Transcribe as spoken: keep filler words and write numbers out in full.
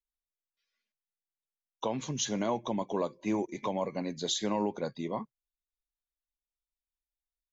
Com funcioneu com a col·lectiu i com a organització no lucrativa?